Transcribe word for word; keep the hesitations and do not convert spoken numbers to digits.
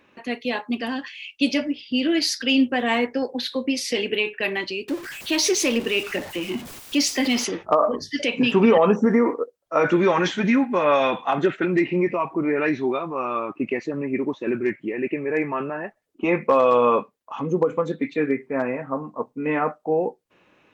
था कि आपने कहा कि जब हीरो स्क्रीन पर आए तो उसको भी सेलिब्रेट करना चाहिए, तो कैसे सेलिब्रेट करते हैं, किस तरह से? Technique? To be honest with you to be honest with you आप जब फिल्म देखेंगे तो आपको रियलाइज होगा uh, कि कैसे हमने हीरो को सेलिब्रेट किया है। लेकिन मेरा ये मानना है कि uh, हम जो बचपन से पिक्चर देखते आए हैं, हम अपने आप को